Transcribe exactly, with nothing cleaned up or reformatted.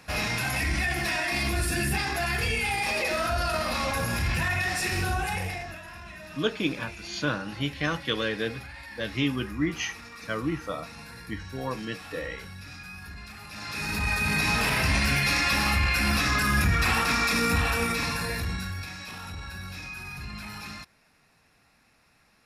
Looking at the sun, he calculated that he would reach Tarifa before midday.